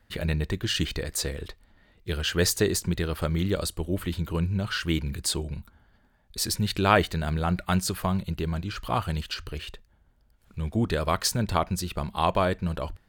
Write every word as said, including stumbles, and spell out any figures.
eine nette Geschichte erzählt. Ihre Schwester ist mit ihrer Familie aus beruflichen Gründen nach Schweden gezogen. Es ist nicht leicht, in einem Land anzufangen, in dem man die Sprache nicht spricht. Nun gut, die Erwachsenen taten sich beim Arbeiten und auch